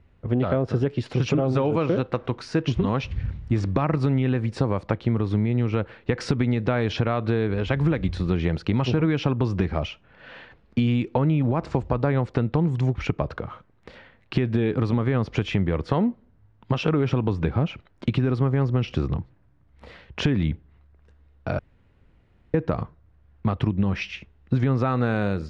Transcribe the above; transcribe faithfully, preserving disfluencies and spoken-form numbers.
wynikające tak, z jakichś strukturalnych Zauważ, rzeczy? że ta toksyczność mhm. jest bardzo nielewicowa w takim rozumieniu, że jak sobie nie dajesz rady, wiesz, jak w Legii Cudzoziemskiej, maszerujesz mhm. albo zdychasz. I oni łatwo wpadają w ten ton w dwóch przypadkach. Kiedy rozmawiają z przedsiębiorcą, maszerujesz albo zdychasz, i kiedy rozmawiają z mężczyzną. Czyli kobieta ma trudności związane